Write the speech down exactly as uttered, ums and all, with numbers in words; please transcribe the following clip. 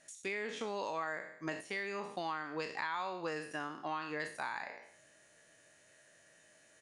spiritual or material form without wisdom on your side.